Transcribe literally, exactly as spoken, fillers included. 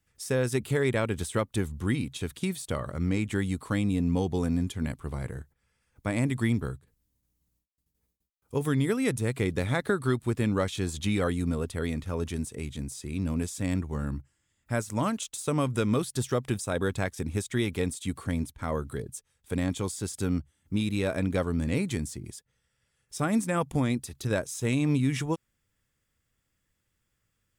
says it carried out a disruptive breach of Kyivstar, a major Ukrainian mobile and internet provider. By Andy Greenberg. Over nearly a decade, the hacker group within Russia's G R U military intelligence agency, known as Sandworm, has launched some of the most disruptive cyber attacks in history against Ukraine's power grids, financial system, media, and government agencies. Signs now point to that same usual